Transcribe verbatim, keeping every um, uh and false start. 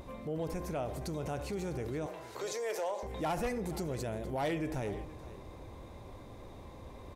모모 테트라 붙은 거 다 키우셔도 되고요. 그 중에서 야생 붙은 거 있잖아요. 와일드 타입.